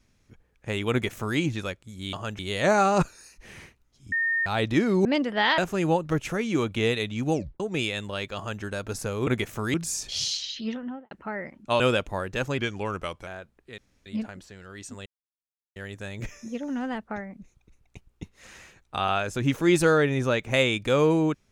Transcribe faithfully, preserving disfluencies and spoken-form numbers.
hey, you want to get free? She's like, yeah, yeah, I do. I'm into that. Definitely won't betray you again, and you won't kill me in like a hundred episodes. Want to get free? Shh, you don't know that part. Oh, I know that part. Definitely didn't learn about that anytime you, soon or recently or anything. You don't know that part. uh, so he frees her, and he's like, hey, go